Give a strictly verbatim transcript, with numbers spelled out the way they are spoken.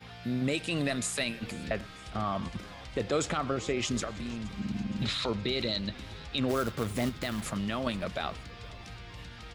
making them think that um, that those conversations are being forbidden in order to prevent them from knowing about them.